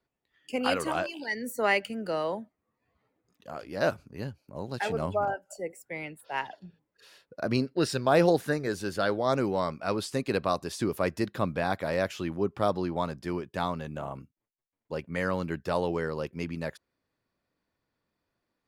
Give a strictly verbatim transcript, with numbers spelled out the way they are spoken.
Can you tell know. me when so I can go? Uh, yeah, yeah, I'll let I you know. I would love to experience that. I mean, listen, my whole thing is, is I want to, um, I was thinking about this too. If I did come back, I actually would probably want to do it down in, um, like Maryland or Delaware, like maybe next